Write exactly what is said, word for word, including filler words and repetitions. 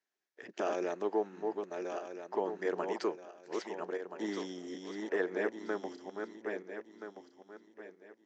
Estaba hablando con, con, hablando con mi hermanito, con mi nombre hermanito, y él me, me mostró, me, me, me mostró, me, me,